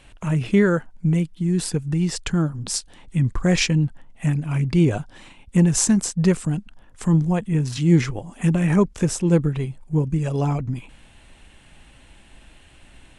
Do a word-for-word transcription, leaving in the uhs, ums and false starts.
I here make use of these terms, impression and idea, in a sense different from what is usual, and I hope this liberty will be allowed me.